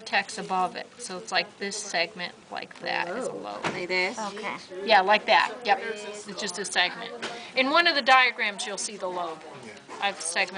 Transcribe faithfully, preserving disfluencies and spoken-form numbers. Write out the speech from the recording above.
text above it. So it's like this segment, like that is a lobe. Like this? Okay. Yeah, like that. Yep. It's just a segment. In one of the diagrams, you'll see the lobe. I've segmented.